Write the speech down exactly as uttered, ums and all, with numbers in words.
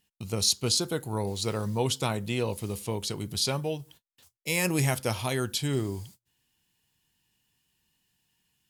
the specific roles that are most ideal for the folks that we've assembled. And we have to hire too